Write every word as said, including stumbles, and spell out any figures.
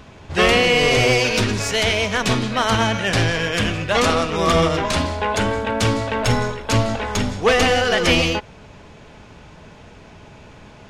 They say I'm a modern Don Juan. Well, I ain't